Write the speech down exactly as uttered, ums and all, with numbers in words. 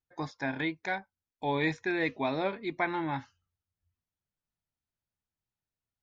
Costa Rica, oeste de Ecuador y Panamá.